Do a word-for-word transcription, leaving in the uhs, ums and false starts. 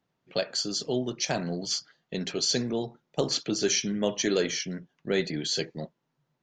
Multiplexes all the channels into a single pulse position modulation radio signal.